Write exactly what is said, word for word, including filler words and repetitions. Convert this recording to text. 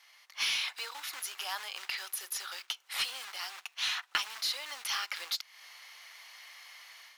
Wir rufen Sie gerne in Kürze zurück. Vielen Dank. Einen schönen Tag wünscht